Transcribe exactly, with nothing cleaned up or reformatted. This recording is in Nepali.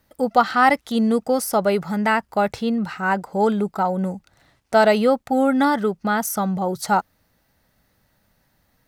उपहार किन्नुको सबैभन्दा कठिन भाग हो लुकाउनु, तर यो पूर्ण रूपमा सम्भव छ।